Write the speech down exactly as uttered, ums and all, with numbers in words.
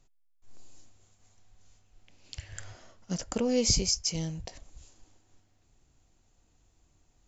открой ассистент